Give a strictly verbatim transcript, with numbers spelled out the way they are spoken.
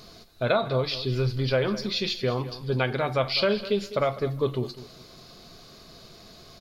Radość ze zbliżających się świąt wynagradza wszelkie straty w gotówce.